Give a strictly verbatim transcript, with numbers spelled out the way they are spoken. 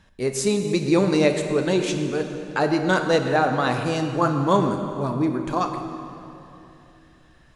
It seemed to be the only explanation, but I did not let it out of my hand one moment while we were talking.